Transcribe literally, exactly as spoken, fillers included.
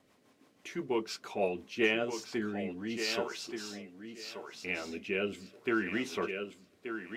two books called Jazz books Theory called Resources. Jazz Theory Resources. And the Jazz Theory Resources.